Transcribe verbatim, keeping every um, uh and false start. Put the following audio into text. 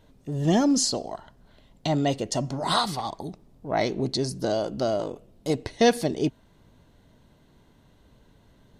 them soar and make it to Bravo, right, which is the the epiphany